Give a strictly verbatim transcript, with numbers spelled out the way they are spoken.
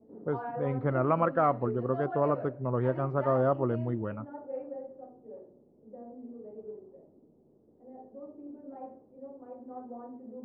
Pues en general la marca Apple, yo creo que toda la tecnología que han sacado de Apple es muy buena. Not very well structured. It doesn't give a very good impression. And uh, those people might, you know, might not want to do